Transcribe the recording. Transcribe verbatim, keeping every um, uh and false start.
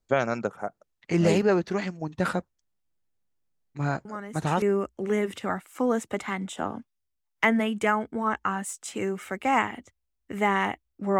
فعلا عندك حق. ايوه اللعيبة بتروح المنتخب ما want ما us تعرف to live to our fullest potential, and they don't want us to forget that we're